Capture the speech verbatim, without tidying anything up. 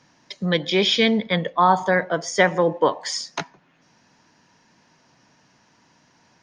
magician and author of several books.